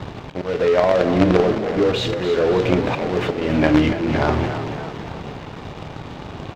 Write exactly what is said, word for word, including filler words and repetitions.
where they are, and you, Lord, your Spirit, are working powerfully in them even now.